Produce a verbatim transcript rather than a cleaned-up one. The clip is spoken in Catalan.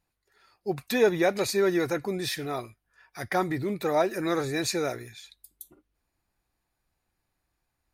Obté aviat la seva llibertat condicional, a canvi d'un treball en una residència d'avis.